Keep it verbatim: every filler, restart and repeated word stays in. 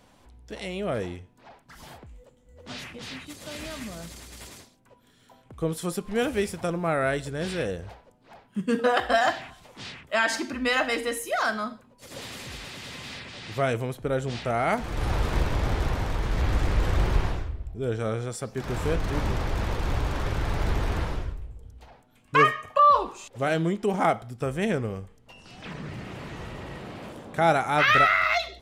Tem, uai. Acho que existe isso aí, amor. Como se fosse a primeira vez que você tá numa ride, né, Zé? Eu acho que primeira vez desse ano. Vai, vamos esperar juntar. Já, já sabia que foi tudo. Vai muito rápido, tá vendo? Cara, a dra...